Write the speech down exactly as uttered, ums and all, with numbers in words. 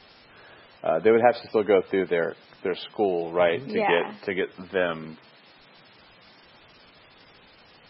uh, they would have to still go through their, their school, right, to yeah. get to get them